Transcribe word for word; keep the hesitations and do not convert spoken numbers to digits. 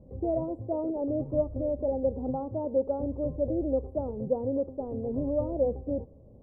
Town अमीर चौक में cylinder धमाका, दुकान को शदीद नुकसान, जानी नुकसान नहीं हुआ। रेस्क्यू